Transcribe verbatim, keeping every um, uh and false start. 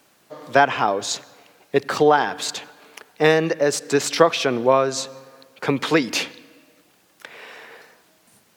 that house, it collapsed, and its destruction was complete.